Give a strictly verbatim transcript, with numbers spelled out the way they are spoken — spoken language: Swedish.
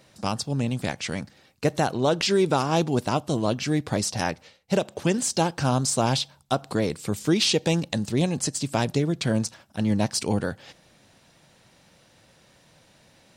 Responsible manufacturing. Get that luxury vibe without the luxury price tag. Hit up quince.com slash upgrade for free shipping and three sixty-five day returns on your next order.